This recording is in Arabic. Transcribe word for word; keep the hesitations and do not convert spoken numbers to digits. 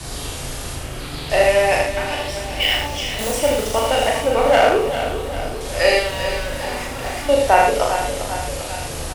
آه، الناس اللي بتفضل اكل بره قوي، آه، الاكل بتاع البيت